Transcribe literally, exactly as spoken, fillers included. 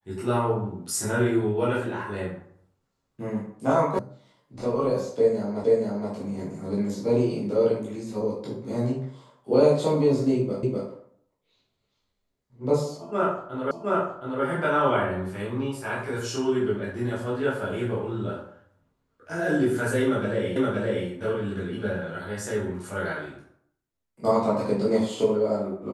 يطلعوا بسيناريو ولا في الأحلام. مم. لا هو كده. دوري اسباني عامة عامة يعني انا بالنسبة لي الدوري الانجليزي هو التوب يعني، وتشامبيونز ليج بقى بقى بس. أنا أنا أنا بحب أنوع يعني، فاهمني؟ ساعات كده في شغلي بيبقى الدنيا فاضية، فإيه بقول أقلب، فزي ما بلاقي ما بلاقي الدوري اللي بلاقيه بقى راح جاي سايبه ومتفرج عليه. اه، عندك الدنيا في الشغل بقى